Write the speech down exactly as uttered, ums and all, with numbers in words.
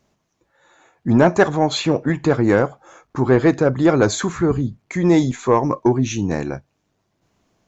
Une intervention ultérieure pourrait rétablir la soufflerie cunéiforme originelle.